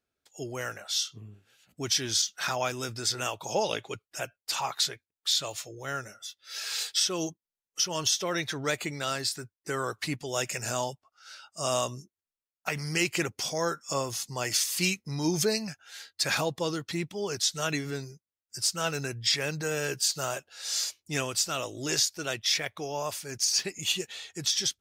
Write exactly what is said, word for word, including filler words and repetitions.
self-awareness, mm. which is how I lived as an alcoholic, with that toxic self-awareness. So, so I'm starting to recognize that there are people I can help. Um, I make it a part of my feet moving to help other people. It's not even, it's not an agenda. It's not, you know, it's not a list that I check off. It's, it's just